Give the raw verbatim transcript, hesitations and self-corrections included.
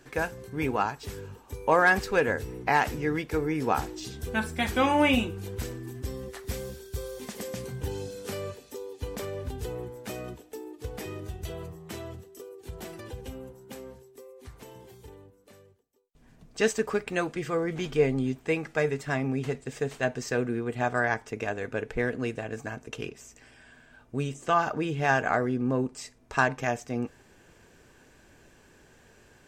Rewatch, or on Twitter at Eureka Rewatch. Let's get going! Just a quick note before we begin. You'd think by the time we hit the fifth episode we would have our act together, but apparently that is not the case. We thought we had our remote podcasting